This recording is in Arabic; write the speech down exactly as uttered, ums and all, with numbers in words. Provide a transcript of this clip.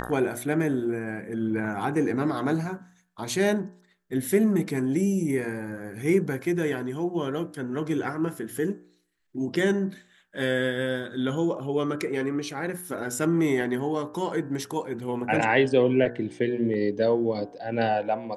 والافلام اللي عادل امام عملها، عشان الفيلم كان ليه آه، هيبة كده. يعني هو را- كان راجل اعمى في الفيلم، وكان آه، اللي هو هو ما كان- يعني مش عارف اسمي، يعني هو قائد مش قائد، هو ما انا كانش. عايز اقول لك الفيلم دوت انا لما